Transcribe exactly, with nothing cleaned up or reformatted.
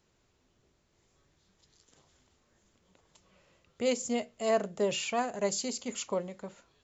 песня рдш российских школьников